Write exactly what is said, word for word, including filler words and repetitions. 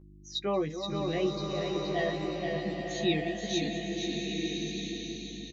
Stories to Radio.